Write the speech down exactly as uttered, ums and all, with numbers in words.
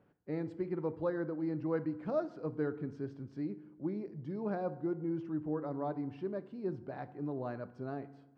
And speaking of a player that we enjoy because of their consistency, we do have good news to report on Radim Simek. He is back in the lineup tonight.